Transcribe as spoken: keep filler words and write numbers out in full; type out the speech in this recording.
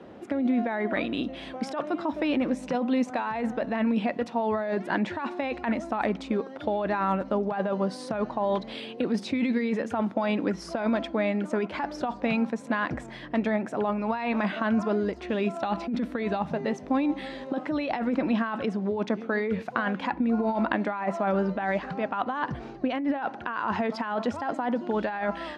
It's going to be very rainy. We stopped for coffee and it was still blue skies, but then we hit the toll roads and traffic and it started to pour down. The weather was so cold. It was two degrees at some point with so much wind, so we kept stopping for snacks and drinks along the way. My hands were literally starting to freeze off at this point. Luckily, everything we have is waterproof and kept me warm and dry, so I was very happy about that. We ended up at our hotel just outside of Bordeaux,